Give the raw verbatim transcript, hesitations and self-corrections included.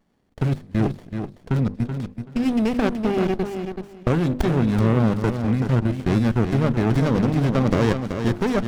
它是橘右橘右，它是能力，因为你没法推这个。而且这时候你要让我在丛林上去学一件事，就像比如现在我能继续当个导演，也可以啊。